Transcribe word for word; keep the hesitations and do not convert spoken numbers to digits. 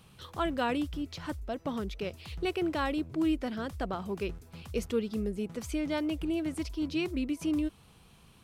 और गाड़ी की छत पर पहुंच गए, लेकिन गाड़ी पूरी तरह तबाह हो गई। इस स्टोरी की मज़ीद तफसील जानने के लिए विजिट कीजिए बीबीसी न्यूज़